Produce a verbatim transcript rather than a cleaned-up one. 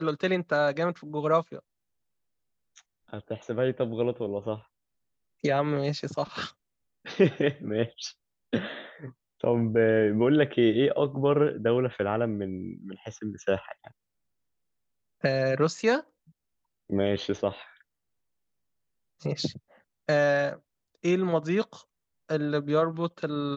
اللي قلت لي انت جامد في الجغرافيا. هتحسبها لي طب غلط ولا صح؟ يا عم ماشي صح. ماشي. طب آه، بقول لك ايه ايه اكبر دولة في العالم من من حيث المساحة يعني؟ آه روسيا. ماشي صح. ماشي. آه ايه المضيق اللي بيربط